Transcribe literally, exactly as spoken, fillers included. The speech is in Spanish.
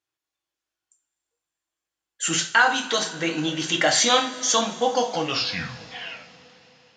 Sus hábitos de nidificación son poco conocidos.